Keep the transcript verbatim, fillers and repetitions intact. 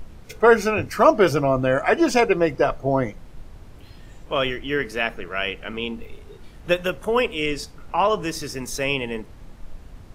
President Trump isn't on there. I just had to make that point. Well, you're you're exactly right. I mean, the the point is, all of this is insane and in,